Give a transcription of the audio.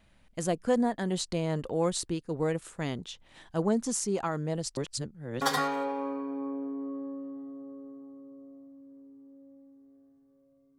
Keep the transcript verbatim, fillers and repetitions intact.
As I could not understand or speak a word of French, I went to see our minister.